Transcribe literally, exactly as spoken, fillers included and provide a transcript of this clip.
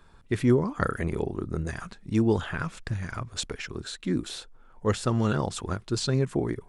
If you are any older than that, you will have to have a special excuse, or someone else will have to sing it for you.